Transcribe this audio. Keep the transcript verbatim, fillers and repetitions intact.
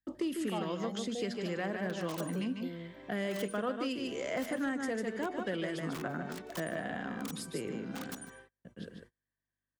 Ότι φιλόδοξοι και σκληρά εργαζόμενοι ε, και παρότι έφερναν εξαιρετικά αποτελέσματα ε, στην,